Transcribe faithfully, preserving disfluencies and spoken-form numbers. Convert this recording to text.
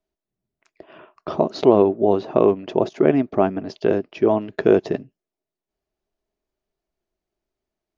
Cottesloe was home to Australian Prime Minister John Curtin.